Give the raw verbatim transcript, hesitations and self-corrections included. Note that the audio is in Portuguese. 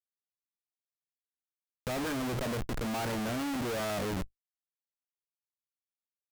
Sabe onde acaba fica marinando a